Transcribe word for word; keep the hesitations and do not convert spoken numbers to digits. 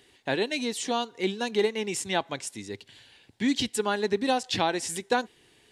Yani Renegade şu an elinden gelen en iyisini yapmak isteyecek. Büyük ihtimalle de biraz çaresizlikten